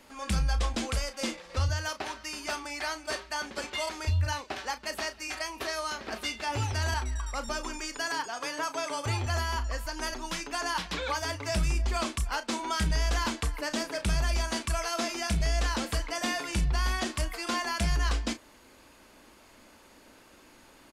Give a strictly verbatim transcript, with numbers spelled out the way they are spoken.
Montando con purete, todas las putillas mirando el tanto. Y con mi clan, las que se tiran se van. Así que agítala, pa' fuego invítala. La verla a fuego, bríncala, esa nalga ubícala. Pa' darte bicho a tu manera. Se desespera y adentro la bellaquera. Va a hacerte levitar encima de la arena.